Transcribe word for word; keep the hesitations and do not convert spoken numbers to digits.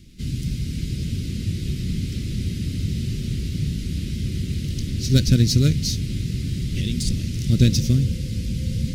Select heading select. Heading select. Identify.